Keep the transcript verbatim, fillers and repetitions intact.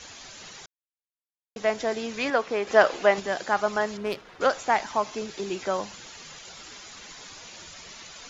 Eventually relocated when the government made roadside hawking illegal.